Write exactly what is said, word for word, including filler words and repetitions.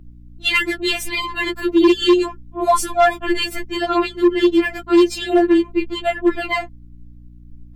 இரண்டு பேஸ்மென்ட்களுக்கு வெளியேயும் மோசமான பிரதேசத்தில் அமைந்துள்ள இரண்டு பயிற்சியாளர்களின் பெட்டிகள் உள்ளன.